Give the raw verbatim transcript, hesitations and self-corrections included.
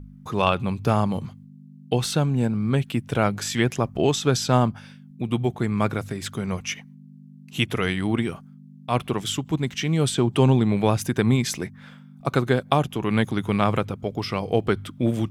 u hladnom tamom. Osamljen meki trag svjetla posve sam u dubokoj magratejskoj noći. Hitro je jurio. Arturov suputnik činio se utonulim u vlastite misli, a kad ga je Artur u nekoliko navrata pokušao opet uvući